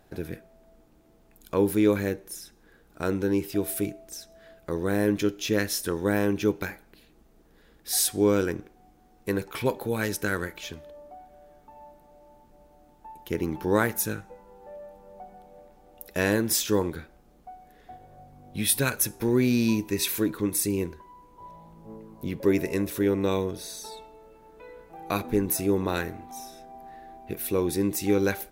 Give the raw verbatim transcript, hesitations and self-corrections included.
of it. Over your heads, underneath your feet, around your chest, around your back, swirling in a clockwise direction, getting brighter and stronger. You start to breathe this frequency in. You breathe it in through your nose, up into your mind. It flows into your left